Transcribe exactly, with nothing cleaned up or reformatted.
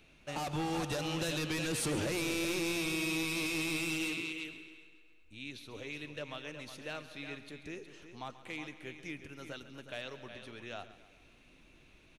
Abu ജന്ദൽ bin Suhail. ഈ സുഹൈലിന്റെ മകൻ ഇസ്ലാം സ്വീകരിച്ചിട്ട് മക്കയിൽ കെട്ടിയിട്ടിരുന്ന സ്ഥലത്ത് നിന്ന് കയറ് പൊട്ടിച്ചു വരിക.